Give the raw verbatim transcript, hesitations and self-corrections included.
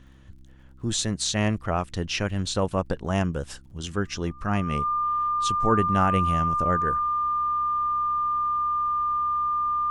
who since Sancroft had shut himself up at Lambeth was virtually primate, supported Nottingham with ardor.